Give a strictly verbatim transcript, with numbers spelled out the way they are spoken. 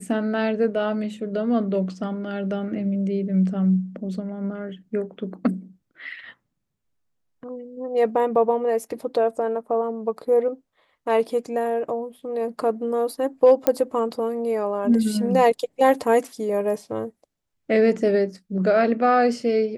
seksenlerde daha meşhurdu ama doksanlardan emin değilim tam. O zamanlar yoktuk. Aynen. Ya ben babamın eski fotoğraflarına falan bakıyorum. Erkekler olsun ya kadınlar olsun hep bol paça pantolon giyiyorlardı. Şimdi Hmm. erkekler tayt giyiyor resmen. Evet evet, galiba şey